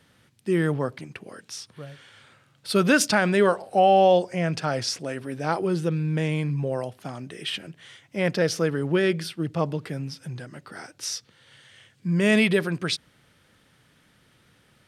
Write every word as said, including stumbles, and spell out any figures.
that you're working towards. Right. So this time they were all anti-slavery. That was the main moral foundation. Anti-slavery Whigs, Republicans, and Democrats. Many different perspectives.